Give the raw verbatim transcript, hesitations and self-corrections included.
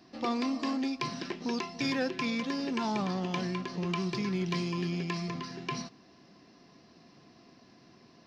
பங்குனி உத்திர திருநாள் பொழுதினிலே